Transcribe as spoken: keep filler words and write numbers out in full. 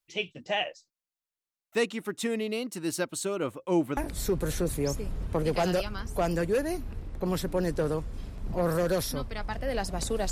take the test. Thank you for tuning in to this episode of Over the... Súper sucio, sí. Porque cuando, cuando llueve, ¿cómo se pone todo? Horroroso. No, pero aparte de las basuras.